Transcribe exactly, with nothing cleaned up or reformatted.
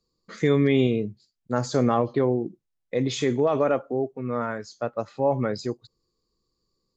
filme nacional que eu ele chegou agora há pouco nas plataformas e eu